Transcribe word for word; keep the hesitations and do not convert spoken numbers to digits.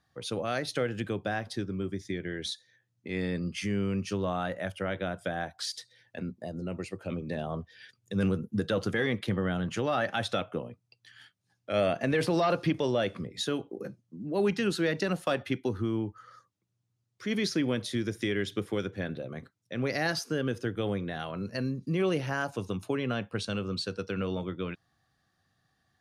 So I started to go back to the movie theaters in June, July, after I got vaxxed and, and the numbers were coming down. And then when the Delta variant came around in July, I stopped going. Uh, and there's a lot of people like me. So what we did was we identified people who previously went to the theaters before the pandemic, and we asked them if they're going now. And, and nearly half of them, forty-nine percent of them, said that they're no longer going.